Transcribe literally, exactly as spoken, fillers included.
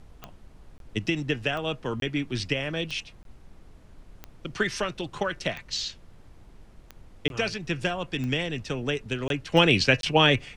It didn't develop, or maybe it was damaged. The prefrontal cortex. It doesn't develop in men until late, their late twenties. That's why